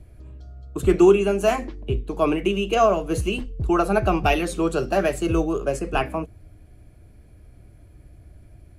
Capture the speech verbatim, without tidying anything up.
उसके दो रीजंस हैं, एक तो कम्युनिटी वीक है और ऑब्वियसली थोड़ा सा ना कंपाइलर स्लो चलता है। वैसे लोग वैसे प्लेटफॉर्म